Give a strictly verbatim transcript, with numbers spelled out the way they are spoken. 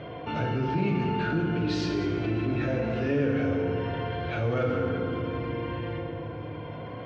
I believe it could be saved if we had their help. However,